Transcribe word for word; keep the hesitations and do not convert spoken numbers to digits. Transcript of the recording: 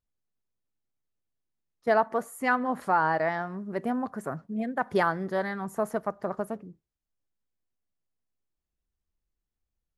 Ce la possiamo fare. Vediamo cosa. Mi viene da piangere, non so se ho fatto la cosa più